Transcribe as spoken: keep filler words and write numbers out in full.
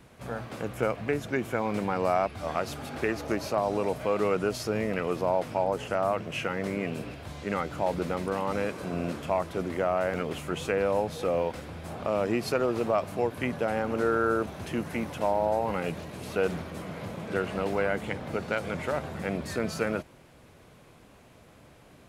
It fell, basically fell into my lap. I basically saw a little photo of this thing and it was all polished out and shiny, and you know, I called the number on it and talked to the guy, and it was for sale. So uh, he said it was about four feet diameter, two feet tall, and I said, there's no way I can't put that in the truck. And since then, it's